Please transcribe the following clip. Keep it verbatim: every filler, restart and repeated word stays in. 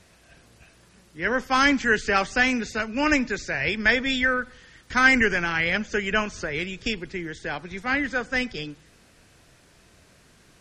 You ever find yourself saying to some, wanting to say, maybe you're kinder than I am, so you don't say it, you keep it to yourself, but you find yourself thinking,